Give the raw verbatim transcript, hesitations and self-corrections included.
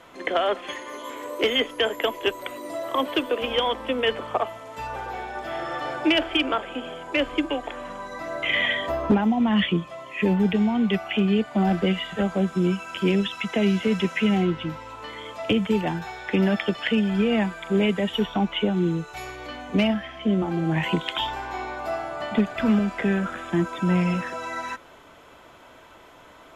Grâce. Et j'espère qu'en te, en te priant, tu m'aideras. Merci Marie, merci beaucoup. Maman Marie, je vous demande de prier pour ma belle-sœur Rosemée qui est hospitalisée depuis lundi. Aidez-la, que notre prière l'aide à se sentir mieux. Merci Maman Marie. De tout mon cœur, Sainte Mère,